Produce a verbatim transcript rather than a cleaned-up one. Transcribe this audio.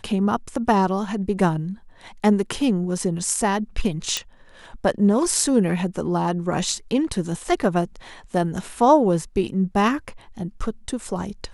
came up the battle had begun, and the king was in a sad pinch. But no sooner had the lad rushed into the thick of it than the foe was beaten back and put to flight.